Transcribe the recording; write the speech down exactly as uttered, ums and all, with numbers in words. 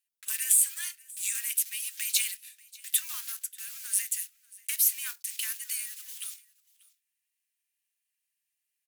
Parasını yönetmeyi becerip, bütün bu anlattıklarımın özeti. Hepsini yaptın, kendi değerini buldun.